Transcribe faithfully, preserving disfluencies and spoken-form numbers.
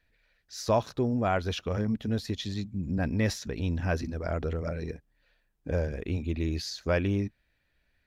ساخت اون ورزشگاه میتونست یه چیزی نصف این هزینه برداره برای انگلیس، ولی